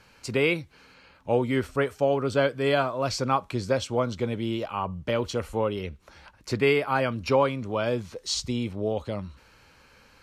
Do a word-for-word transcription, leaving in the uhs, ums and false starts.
Today, all you freight forwarders out there, listen up, because this one's going to be a belter for you. Today I am joined with Steve Walker.